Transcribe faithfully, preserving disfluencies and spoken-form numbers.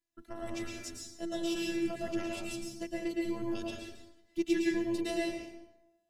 contracts, and they'll show you coverages that fit your budget. Get your food today.